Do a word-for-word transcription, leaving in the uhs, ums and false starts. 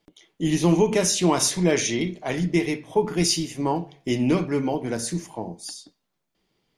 Ils ont vocation à soulager, à libérer progressivement et noblement de la souffrance.